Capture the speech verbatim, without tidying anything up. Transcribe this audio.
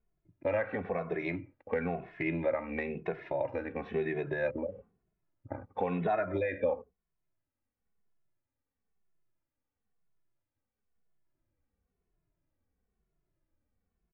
Requiem for a Dream, quello è un film veramente forte, ti consiglio di vederlo. Eh, Con Jared Leto.